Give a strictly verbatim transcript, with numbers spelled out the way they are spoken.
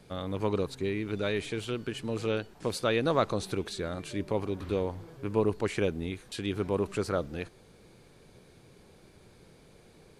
na Nowogrodzkiej. Wydaje się, że być może powstaje nowa konstrukcja, czyli powrót do wyborów pośrednich, czyli wyborów przez radnych.